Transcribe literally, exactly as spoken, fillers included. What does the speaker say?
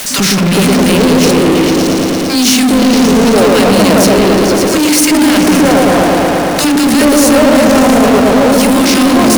Слушай, ничего не поменяться. У них всегда только в это самое его жалость.